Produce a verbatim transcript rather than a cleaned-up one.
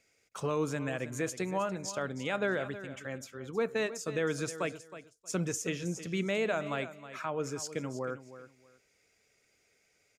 closing that existing one and starting the other, everything transfers with it. So there was just like some decisions to be made on like, how is this going to work?